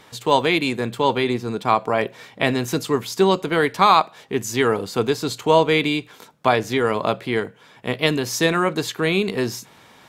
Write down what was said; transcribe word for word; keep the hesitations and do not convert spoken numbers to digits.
It's twelve eighty, then twelve eighty is in the top right. And then since we're still at the very top, it's zero. So this is twelve eighty by zero up here. And the center of the screen is